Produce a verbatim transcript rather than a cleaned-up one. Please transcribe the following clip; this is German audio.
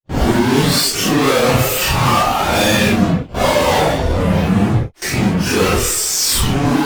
Vereinbarung, die das